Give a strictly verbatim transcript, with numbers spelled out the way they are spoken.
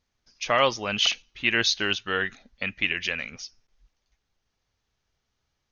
Charles Lynch, Peter Stursberg and Peter Jennings.